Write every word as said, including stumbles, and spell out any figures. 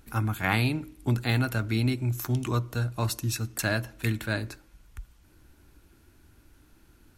am Rhein und einer der wenigen Fundorte aus dieser Zeit weltweit.